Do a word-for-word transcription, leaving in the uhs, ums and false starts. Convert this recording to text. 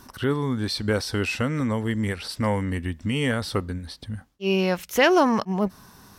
Открыла для себя совершенно новый мир с новыми людьми и особенностями. И в целом мы